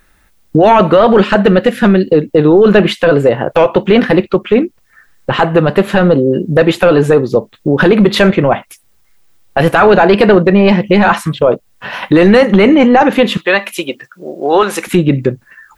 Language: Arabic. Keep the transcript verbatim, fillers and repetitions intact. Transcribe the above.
واقعد جربه لحد ما تفهم ال- ال- الرول ده بيشتغل ازاي. هتقعد توب لين، خليك توب لين لحد ما تفهم ال... ده بيشتغل ازاي بالظبط، وخليك بتشامبيون واحد. هتتعود عليه كده والدنيا ايه هتلاقيها احسن شويه، لان لان اللعبه فيها شامبيونات كتير جدا ورولز كتير جدا،